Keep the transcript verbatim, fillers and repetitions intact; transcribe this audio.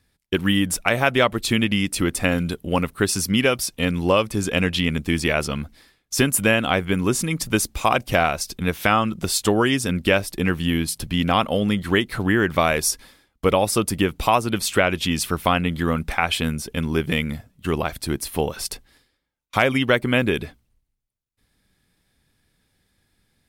It reads, I had the opportunity to attend one of Chris's meetups and loved his energy and enthusiasm. Since then, I've been listening to this podcast and have found the stories and guest interviews to be not only great career advice, but also to give positive strategies for finding your own passions and living your life to its fullest. Highly recommended.